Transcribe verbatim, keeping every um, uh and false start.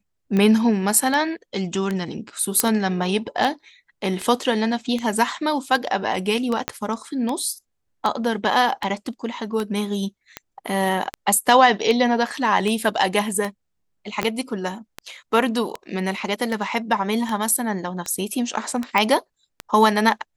منهم مثلا الجورنالينج، خصوصا لما يبقى الفترة اللي أنا فيها زحمة وفجأة بقى جالي وقت فراغ في النص، أقدر بقى أرتب كل حاجة جوه دماغي، آه، أستوعب إيه اللي أنا داخلة عليه فأبقى جاهزة. الحاجات دي كلها. برضو من الحاجات اللي بحب أعملها مثلا لو نفسيتي مش أحسن حاجة، هو إن أنا